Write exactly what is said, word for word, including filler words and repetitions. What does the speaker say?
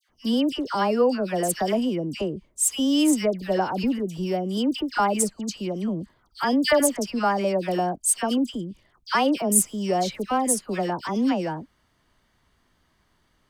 ನೀತಿ ಆಯೋಗಗಳ ಸಲಹೆಯಂತೆ ಸಿಇಝೆಡ್ಗಳ ಅಭಿವೃದ್ಧಿಯ ನೀತಿ ಕಾರ್ಯಸೂಚಿಯನ್ನು ಅಂತರ ಸಚಿವಾಲಯಗಳ ಸಮಿತಿ ಐಎಂಸಿಯ ಶಿಫಾರಸುಗಳ ಅನ್ವಯ